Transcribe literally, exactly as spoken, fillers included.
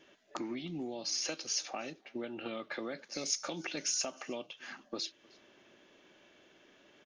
Green was satisfied when her character's complex subplot was